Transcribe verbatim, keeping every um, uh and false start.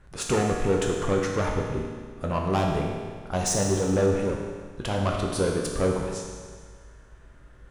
The storm appeared to approach rapidly, and on landing, I ascended a low hill that I might observe its progress.